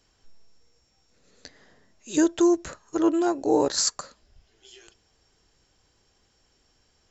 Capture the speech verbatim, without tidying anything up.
ютуб рудногорск